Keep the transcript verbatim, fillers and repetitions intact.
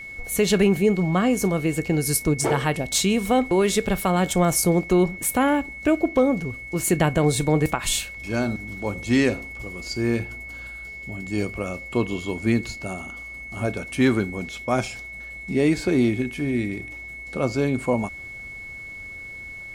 Seja bem-vindo mais uma vez aqui nos estúdios da Rádio Ativa. Hoje para falar de um assunto que está preocupando os cidadãos de Bom Despacho. Jane, bom dia para você, bom dia para todos os ouvintes da Rádio Ativa em Bom Despacho. E é isso aí, a gente trazer informação.